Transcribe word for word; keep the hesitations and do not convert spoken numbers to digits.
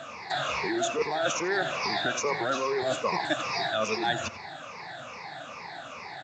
He was good last year. He picks up right where he left off. That was a nice